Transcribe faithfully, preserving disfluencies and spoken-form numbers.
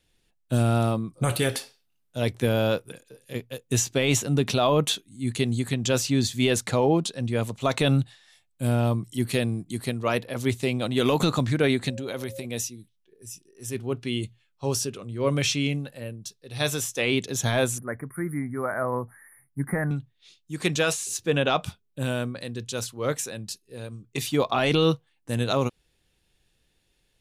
Um, Not yet. Like the uh, a space in the cloud, you can you can just use V S Code, and you have a plugin. Um, you can you can write everything on your local computer. You can do everything as you as, as it would be hosted on your machine, and it has a state. It has like a preview U R L. You can you can just spin it up, um, and it just works. And um, if you're idle, then it auto